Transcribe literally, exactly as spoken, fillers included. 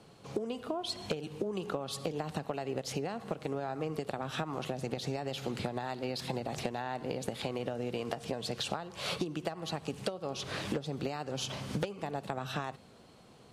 únicos. El únicos enlaza con la diversidad porque nuevamente trabajamos las diversidades funcionales, generacionales, de género, de orientación sexual. Invitamos a que todos los empleados vengan a trabajar